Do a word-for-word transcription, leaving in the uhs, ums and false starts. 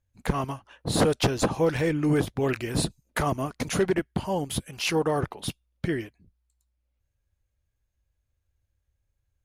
such as Jorge Luis Borges, contributed poems and short articles.